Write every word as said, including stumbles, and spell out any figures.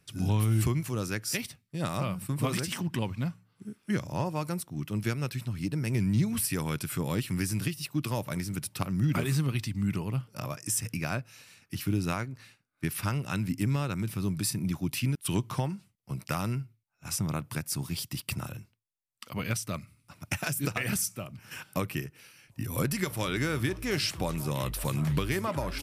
Zwei. Fünf oder sechs. Echt? Ja, ja fünf war oder richtig sechs. Gut, glaube ich, ne? Ja, war ganz gut. Und wir haben natürlich noch jede Menge News hier heute für euch und wir sind richtig gut drauf. Eigentlich sind wir total müde. Eigentlich sind wir richtig müde, oder? Aber ist ja egal. Ich würde sagen, wir fangen an wie immer, damit wir so ein bisschen in die Routine zurückkommen und dann lassen wir das Brett so richtig knallen. Aber erst dann. Aber erst dann. Erst dann. Okay. Die heutige Folge wird gesponsert von Bremer Baustellen.